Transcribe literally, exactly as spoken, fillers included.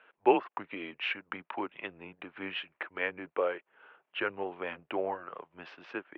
Both brigades should be put in the division commanded by General Van Dorn of Mississippi.